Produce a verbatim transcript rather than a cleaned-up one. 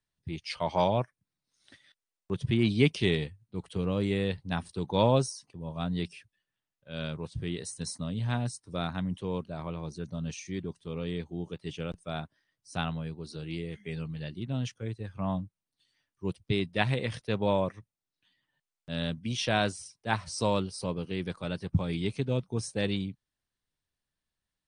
رتبه چهار، رتبه یک دکترای نفت و گاز که واقعا یک رتبه استثنایی هست و همینطور در حال حاضر دانشجوی دکترای حقوق تجارت و سرمایه گذاری بین‌المللی دانشگاه تهران. رتبه ده اختبار، بیش از ده سال سابقه وکالت پایه یک دادگستری.